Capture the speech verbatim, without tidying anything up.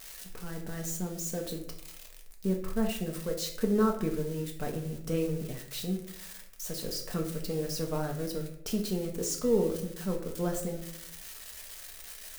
occupied by some subject, the oppression of which could not be relieved by any daily action, such as comforting the survivors or teaching at the school in hope of lessening